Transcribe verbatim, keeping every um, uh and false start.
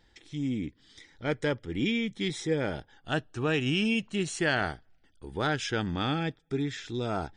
Отопритеся, отворитеся, ваша мать пришла,